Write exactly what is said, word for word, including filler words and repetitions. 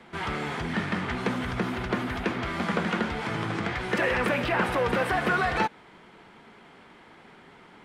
这样sem castles,